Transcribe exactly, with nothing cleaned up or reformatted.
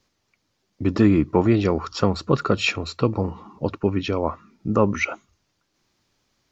"Gdy jej powiedział: „Chcę spotkać się z tobą“, odpowiedziała: „Dobrze."